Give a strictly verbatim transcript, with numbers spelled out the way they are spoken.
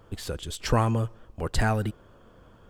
such as trauma, mortality,